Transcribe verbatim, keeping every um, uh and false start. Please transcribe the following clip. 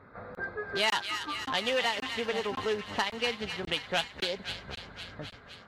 Yeah, I knew that stupid little blue tanker was gonna be trusted.